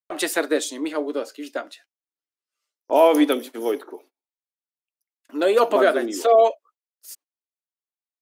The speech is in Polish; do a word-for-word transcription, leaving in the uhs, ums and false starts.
Witam cię serdecznie, Michał Łudowski, witam cię. O, witam cię, Wojtku. No i opowiadaj, co,